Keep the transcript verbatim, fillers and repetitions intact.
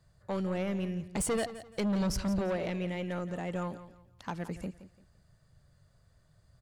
own way. I mean, I say that in the most humble way. I mean, I know that I don't have everything